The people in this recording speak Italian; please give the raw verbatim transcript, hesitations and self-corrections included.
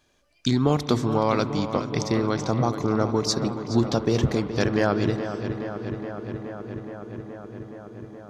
Il morto fumava la pipa e teneva il tabacco in una borsa di guttaperca impermeabile.